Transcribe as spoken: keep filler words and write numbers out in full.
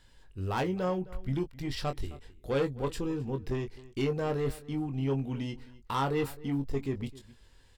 Line out বিলুপ্তির সাথে কয়েক বছরের মধ্যে এন আর এফ ইউ নিয়মগুলি আর এফ ইউ থেকে বিচ্যুত।